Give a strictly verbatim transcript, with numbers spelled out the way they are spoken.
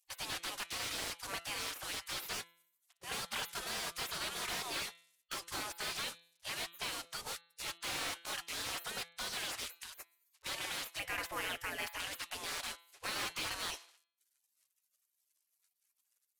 Por el alcalde,